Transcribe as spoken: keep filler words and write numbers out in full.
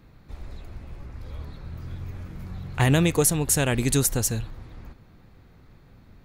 అయినా మీకోసం ఒకసారి అడిగి చూస్తా సార్.